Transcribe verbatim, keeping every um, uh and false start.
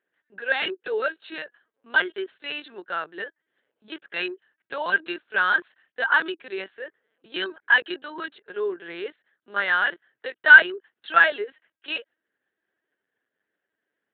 grand tour چھ multi stage مقابلہٕ یتھ کٔنۍ ٹور ڈی فرانس تہٕ امِکۍ ریسہٕ یم اکہ دۄہٕچ روڈ ریس، معیار تہٕ ٹایم ٹرائلز کہِ